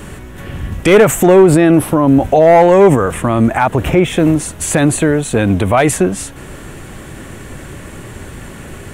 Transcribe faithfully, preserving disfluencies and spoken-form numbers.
Data flows in from all over, from applications, sensors, and devices.